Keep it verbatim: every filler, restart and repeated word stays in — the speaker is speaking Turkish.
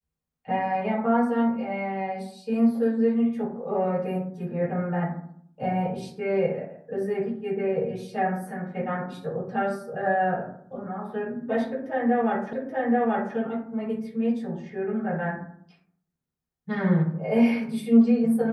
Ee, yani bazen e, şeyin sözlerini çok e, denk geliyorum ben. Ee, işte özellikle de Şems'in falan işte o tarz e, ondan sonra başka bir tane daha var. Bir tane daha var. Şu an aklıma getirmeye çalışıyorum da ben. Hmm. Eh, düşünce insanı